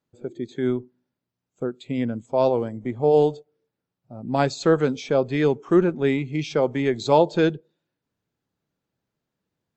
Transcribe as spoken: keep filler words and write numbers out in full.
fifty-two, thirteen and following. Behold, uh, my servant shall deal prudently, he shall be exalted,